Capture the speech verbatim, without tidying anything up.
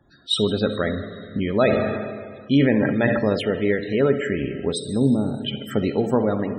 so does it bring new life. Even Mikla's revered halig tree was no match for the overwhelming